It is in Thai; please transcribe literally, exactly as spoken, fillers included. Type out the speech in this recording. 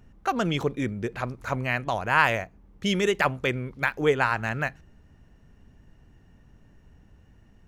ก็มันมีคนอื่นทำทำงานต่อได้อะพี่ไม่ได้จำเป็นณเวลานั้นน่ะ